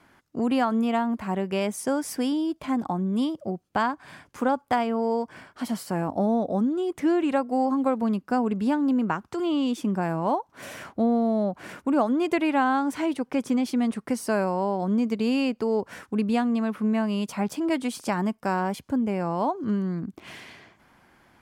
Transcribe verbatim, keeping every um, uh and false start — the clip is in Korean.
우리 언니랑 다르게 so sweet한 언니, 오빠 부럽다요 하셨어요. 어, 언니들이라고 한 걸 보니까 우리 미향님이 막둥이신가요? 어, 우리 언니들이랑 사이좋게 지내시면 좋겠어요. 언니들이 또 우리 미향님을 분명히 잘 챙겨주시지 않을까 싶은데요. 음.